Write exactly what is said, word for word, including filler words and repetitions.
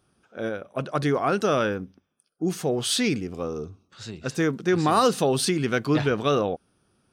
Øh, og, og det er jo aldrig øh, uforudsigelig vrede. Præcis. Altså, det er jo, det er jo meget forudsigeligt, hvad Gud ja. bliver vred over.